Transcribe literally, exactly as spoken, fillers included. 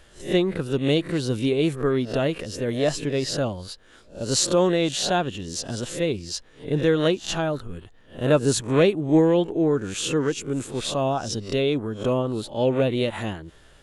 Think of the makers of the Avebury Dyke as their yesterday selves, of the Stone Age savages as a phase in their late childhood, and of this great world order Sir Richmond foresaw as a day where dawn was already at hand.